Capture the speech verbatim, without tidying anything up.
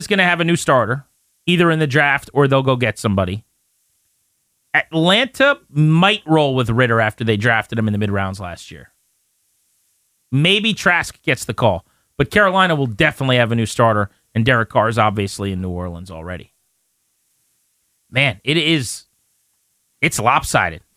going to have a new starter, either in the draft or they'll go get somebody. Atlanta might roll with Ritter after they drafted him in the mid-rounds last year. Maybe Trask gets the call, but Carolina will definitely have a new starter, and Derek Carr is obviously in New Orleans already. Man, it is, it's lopsided.